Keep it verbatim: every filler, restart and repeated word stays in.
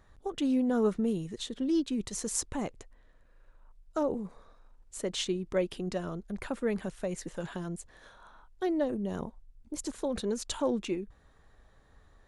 What do you know of me that should lead you to suspect—" "Oh," said she, breaking down and covering her face with her hands, "I know now. Mister Thornton has told you."